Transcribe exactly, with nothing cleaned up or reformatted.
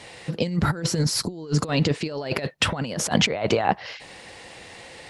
in-person school is going to feel like a twentieth century idea.